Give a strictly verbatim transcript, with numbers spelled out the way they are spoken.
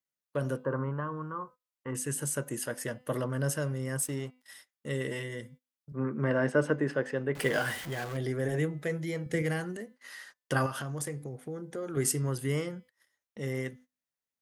Cuando termina uno, es esa satisfacción, por lo menos a mí así, eh, m me da esa satisfacción de que: "Ay, ya me liberé de un pendiente grande, trabajamos en conjunto, lo hicimos bien", eh